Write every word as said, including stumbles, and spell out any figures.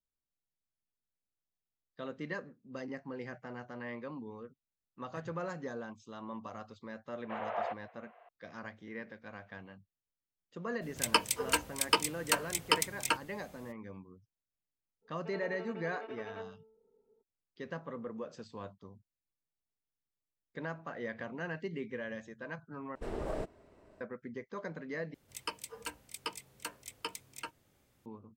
Kalau tidak banyak melihat tanah-tanah yang gembur, maka cobalah jalan selama empat ratus meter, lima ratus meter ke arah kiri atau ke arah kanan. Coba lihat di sana, setelah setengah kilo jalan, kira-kira ada nggak tanah yang gembur? Kalau tidak ada juga, ya kita perlu berbuat sesuatu. Kenapa? Ya karena nanti degradasi tanah penurunan berpijak itu akan terjadi.